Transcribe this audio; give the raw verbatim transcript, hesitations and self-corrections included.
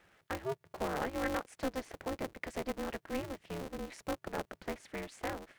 I hope, Cora, you are not still disappointed because I did not agree with you when you spoke about the place for yourself.